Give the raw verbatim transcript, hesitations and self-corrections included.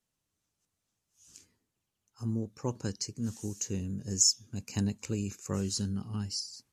A more proper technical term is "mechanically frozen ice".